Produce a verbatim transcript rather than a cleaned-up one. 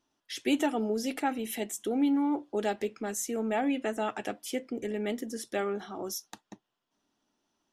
Spätere Musiker wie Fats Domino oder Big Maceo Merriweather adaptierten Elemente des Barrelhouse.